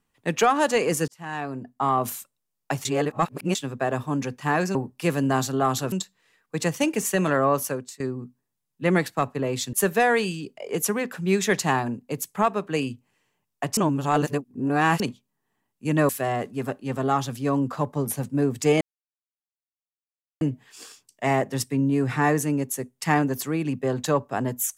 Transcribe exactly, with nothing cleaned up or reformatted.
Now, Drogheda is a town of, I think, a population of about one hundred thousand, given that a lot of, which I think is similar also to Limerick's population. It's a very, it's a real commuter town. It's probably a town with all of the nuani. You know, if, uh, you've, you've a lot of young couples have moved in. Uh, there's been new housing. It's a town that's really built up, and it's